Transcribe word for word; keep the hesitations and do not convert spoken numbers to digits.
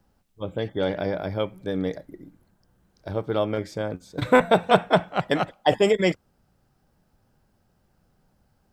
Well, thank you. I, I, I hope they make. I hope it all makes sense. And I think it makes